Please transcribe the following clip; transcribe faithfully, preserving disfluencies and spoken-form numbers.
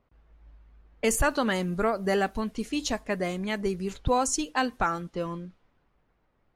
È stato membro della Pontificia Accademia dei Virtuosi al Pantheon.